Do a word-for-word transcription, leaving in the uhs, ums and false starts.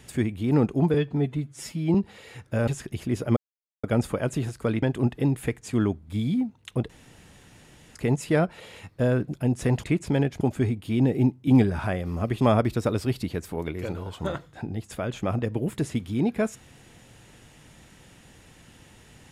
für Hygiene- und Umweltmedizin. Ich lese einmal ganz vor: ärztliches Qualitätsmanagement und Infektiologie. Und kennst ja, äh, ein Qualitätsmanagement für Hygiene in Ingelheim. Habe ich mal, habe ich das alles richtig jetzt vorgelesen? Genau. Schon mal nichts falsch machen. Der Beruf des Hygienikers